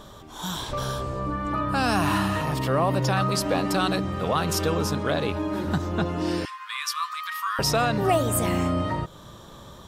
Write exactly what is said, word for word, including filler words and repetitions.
After all the time we spent on it, the wine still isn't ready. May as well leave it for our son. Razor.